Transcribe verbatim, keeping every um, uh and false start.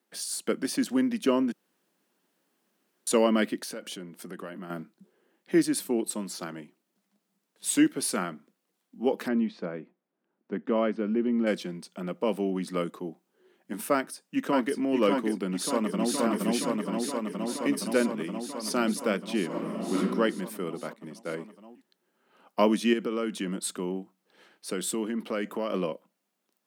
But this is Windy John, so I make exception for the great man. Here's his thoughts on Sammy. Super Sam, what can you say? The guy's a living legend, and above all, he's local. In fact, you can't get more local than a son of an old son of an old son of an old son of an old son. Incidentally, Sam's dad Jim was a great midfielder back in his day. I was year below Jim at school, so saw him play quite a lot.